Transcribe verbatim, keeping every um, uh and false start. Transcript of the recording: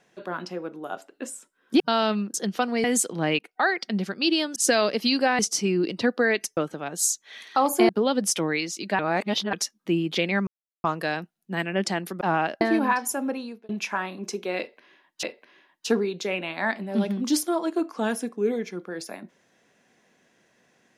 Bronte would love this. Yeah. Um, in fun ways like art and different mediums. So if you guys to interpret both of us also and beloved stories, you got to check out the Jane Eyre manga, nine out of ten for uh, if you have somebody you've been trying to get to, to read Jane Eyre and they're mm-hmm. like, I'm just not like a classic literature person.